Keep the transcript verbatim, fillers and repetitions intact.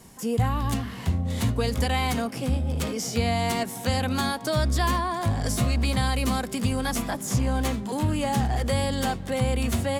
Dirà quel treno che si è fermato già sui binari morti di una stazione buia della periferia.